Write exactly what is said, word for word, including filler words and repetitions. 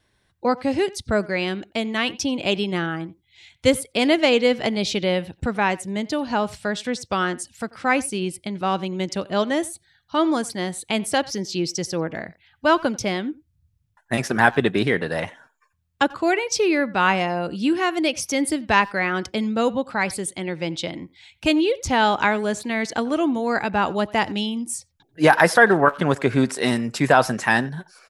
or CAHOOTS program in nineteen eighty-nine. This innovative initiative provides mental health first response for crises involving mental illness, homelessness, and substance use disorder. Welcome, Tim. Thanks. I'm happy to be here today. According to your bio, you have an extensive background in mobile crisis intervention. Can you tell our listeners a little more about what that means? Yeah, I started working with CAHOOTS in two thousand ten.